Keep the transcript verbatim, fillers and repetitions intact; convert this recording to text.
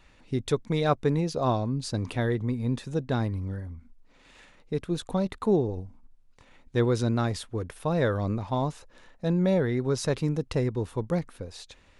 He took me up in his arms and carried me into the dining room. It was quite cool. There was a nice wood fire on the hearth, and Mary was setting the table for breakfast.